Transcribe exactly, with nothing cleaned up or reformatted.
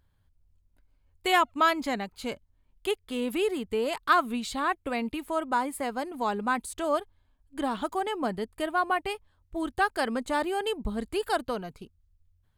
તે અપમાનજનક છે કે કેવી રીતે આ વિશાળ twenty four by seven Walmart store ગ્રાહકોને મદદ કરવા માટે પૂરતા કર્મચારીઓની ભરતી કરતો નથી.